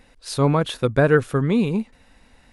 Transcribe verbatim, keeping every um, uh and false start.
So much the better for me.